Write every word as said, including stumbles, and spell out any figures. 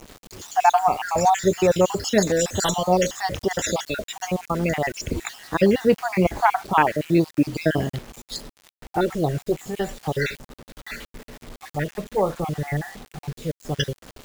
I wanted to be a little tender, so I'm gonna let it set there for like twenty-one minutes. I usually put it in the crock pot and usually done. Okay, I'm fixing this part. Wipe the pork on there. I'll put some